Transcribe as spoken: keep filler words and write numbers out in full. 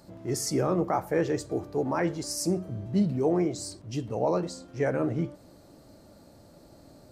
Esse ano o café já exportou mais de cinco bilhões de dólares, gerando riqueza.